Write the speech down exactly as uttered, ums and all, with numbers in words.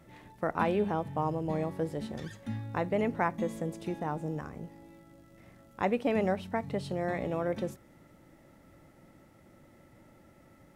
for I U Health Ball Memorial Physicians. I've been in practice since two thousand nine. I became a nurse practitioner in order to